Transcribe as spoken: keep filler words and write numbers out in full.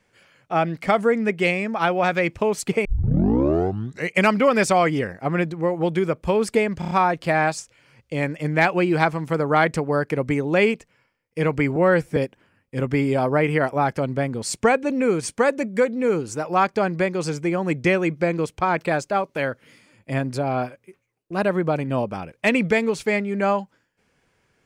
Um, covering the game, I will have a post-game, and I'm doing this all year. I'm gonna we'll, we'll do the post-game podcast, and and that way you have them for the ride to work. It'll be late, it'll be worth it. It'll be uh, right here at Locked On Bengals. Spread the news, spread the good news that Locked On Bengals is the only daily Bengals podcast out there, and uh, let everybody know about it. Any Bengals fan you know,